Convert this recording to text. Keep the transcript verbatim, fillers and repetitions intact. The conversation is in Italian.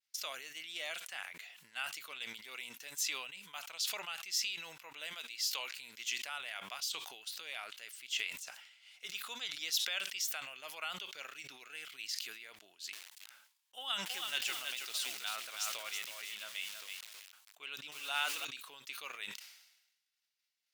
Storia degli AirTag, nati con le migliori intenzioni ma trasformatisi in un problema di stalking digitale a basso costo e alta efficienza, e di come gli esperti stanno lavorando per ridurre il rischio di abusi. Ho anche un aggiornamento su un'altra storia di pedinamento, quello di un ladro di conti correnti.